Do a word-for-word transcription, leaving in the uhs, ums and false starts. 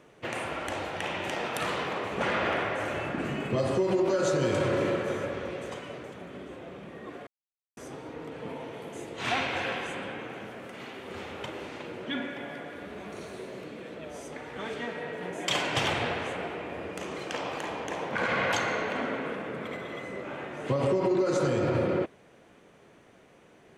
Подход удачный. Подход удачный.